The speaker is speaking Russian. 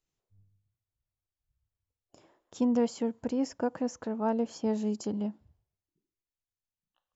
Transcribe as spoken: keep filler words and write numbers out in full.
киндер сюрприз как раскрывали все жители